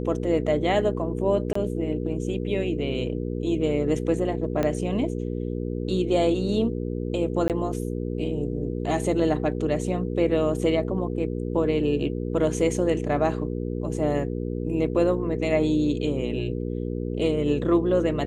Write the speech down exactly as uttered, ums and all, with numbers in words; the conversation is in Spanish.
reporte detallado con fotos del principio y de, y de después de las reparaciones, y de ahí eh, podemos eh, hacerle la facturación, pero sería como que por el proceso del trabajo. O sea, le puedo meter ahí el, el rublo de